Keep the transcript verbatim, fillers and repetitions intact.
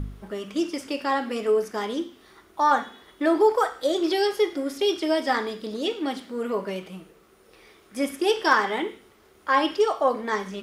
हो गई थी, जिसके कारण बेरोजगारी और लोगों को एक जगह से दूसरी जगह जाने के लिए मजबूर हो गए थे, जिसके कारण आईटी ऑर्गेनाइजेशन